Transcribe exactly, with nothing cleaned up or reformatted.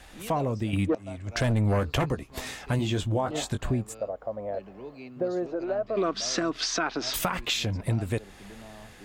follow the, the trending word Tubridy, and you just watch the tweets that are coming out. There is a level of self-satisfaction in the video.